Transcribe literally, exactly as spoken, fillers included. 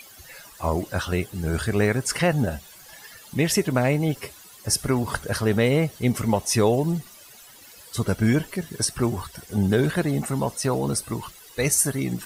auch ein bisschen näher lernen zu kennen. Wir sind der Meinung, es braucht ein bisschen mehr Information zu den Bürgern, es braucht nähere Informationen, es braucht bessere